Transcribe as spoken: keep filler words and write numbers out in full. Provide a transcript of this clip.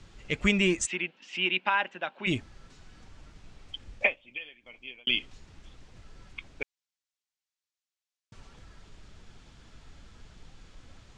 E quindi si, ri si riparte da qui. Eh, si deve ripartire da lì.